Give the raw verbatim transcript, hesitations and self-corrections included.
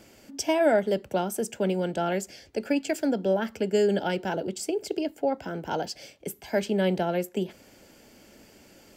Terror lip gloss is twenty-one dollars. The Creature from the Black Lagoon eye palette, which seems to be a four pan palette, is thirty-nine dollars. The